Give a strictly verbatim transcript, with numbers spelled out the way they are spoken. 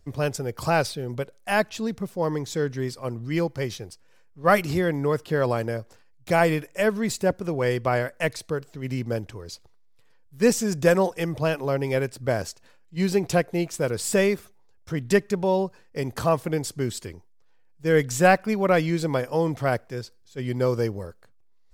implants in a classroom, but actually performing surgeries on real patients right here in North Carolina, guided every step of the way by our expert three D mentors. This is dental implant learning at its best, using techniques that are safe, predictable, and confidence boosting. They're exactly what I use in my own practice, so you know they work.